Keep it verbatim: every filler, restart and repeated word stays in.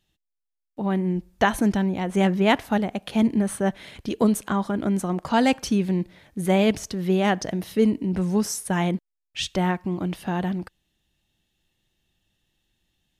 Und das sind dann ja sehr wertvolle Erkenntnisse, die uns auch in unserem kollektiven Selbstwert, Empfinden, Bewusstsein stärken und fördern können.